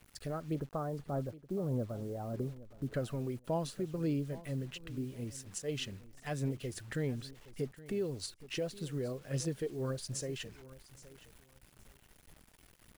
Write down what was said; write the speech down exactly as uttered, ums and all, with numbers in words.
It cannot be defined by the feeling of unreality, because when we falsely believe an image to be a sensation, as in the case of dreams, it feels just as real as if it were a sensation.